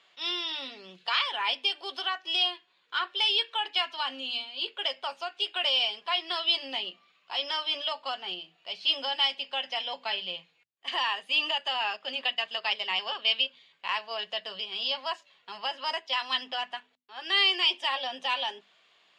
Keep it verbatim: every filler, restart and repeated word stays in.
हम्म काय राहते गुजरातले आपल्या इकडच्याच वाणी इकडे तसं तिकडे काही नवीन नाही काही नवीन लोक नाही काही शिंग नाही तिकडच्या लोकायले सिंग तर कुणीकडच्याच लोकायले नाही व बेबी काय बोलतो तुम्ही ये बस बस बरं चहा मानतो आता नाही नाही चालन चालन